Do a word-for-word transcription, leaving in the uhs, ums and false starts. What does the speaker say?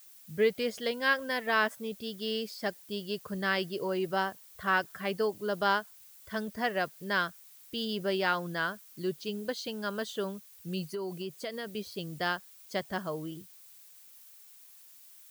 ꯕ꯭ꯔꯤꯇꯤꯁ ꯂꯩꯉꯥꯛꯅ ꯔꯥꯖꯅꯤꯇꯤꯒꯤ ꯁꯛꯇꯤꯒꯤ ꯈꯨꯟꯅꯥꯏꯒꯤ ꯑꯣꯏꯕ ꯊꯥꯛ ꯈꯥꯏꯗꯣꯛꯂꯕ ꯊꯪꯊꯔꯞꯅ ꯄꯤꯕ ꯌꯥꯎꯅ ꯂꯨꯆꯤꯡꯕꯁꯤꯡ ꯑꯃꯁꯨꯡ ꯃꯤꯖꯣꯒꯤ ꯆꯠꯅꯕꯤꯁꯤꯡꯗ ꯆꯠꯊꯍꯧꯏ꯫